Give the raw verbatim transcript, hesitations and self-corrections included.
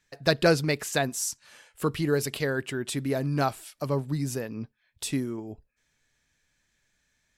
that does make sense for Peter as a character to be enough of a reason to